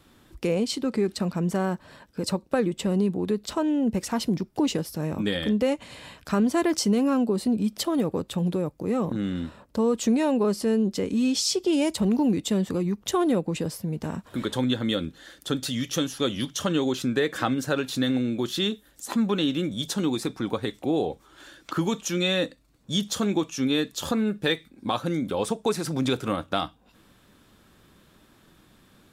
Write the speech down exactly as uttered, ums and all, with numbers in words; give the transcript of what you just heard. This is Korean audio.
개 시도교육청 감사 그 적발 유치원이 모두 천백사십육 곳이었어요. 네. 근데 감사를 진행한 곳은 이천여 곳 정도였고요. 음. 더 중요한 것은 이제 이 시기에 전국 유치원 수가 육천여 곳이었습니다. 그러니까 정리하면 전체 유치원 수가 육천여 곳인데 감사를 진행한 곳이 삼분의 일인 이천여 곳에 불과했고 그곳 중에 이천 곳 중에 천백사십육 곳에서 문제가 드러났다.